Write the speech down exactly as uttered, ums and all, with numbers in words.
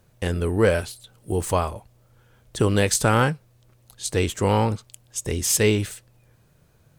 and the rest will follow. Till next time, stay strong, stay safe,